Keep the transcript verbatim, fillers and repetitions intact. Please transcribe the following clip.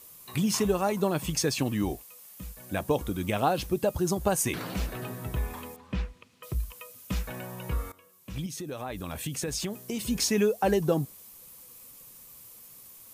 Glissez le rail dans la fixation du haut. La porte de garage peut à présent passer. Glissez le rail dans la fixation et fixez-le à l'aide d'un